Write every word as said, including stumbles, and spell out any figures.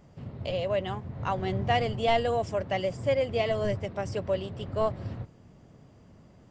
eh, bueno, aumentar el diálogo, fortalecer el diálogo de este espacio político